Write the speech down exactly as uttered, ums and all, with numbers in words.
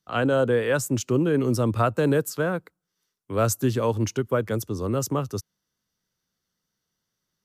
einer der ersten Stunde in unserem Partnernetzwerk, was dich auch ein Stück weit ganz besonders macht. Das